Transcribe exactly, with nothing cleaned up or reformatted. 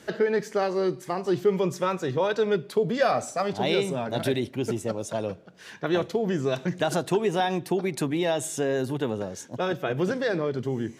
Königsklasse zwanzig fünfundzwanzig. Heute mit Tobias. Darf ich Tobias Hi, sagen? Natürlich, grüß dich, servus, hallo. Darf ich auch Tobi sagen? Darfst du Tobi sagen? Tobi, Tobias, äh, such dir was aus. Wo sind wir denn heute, Tobi?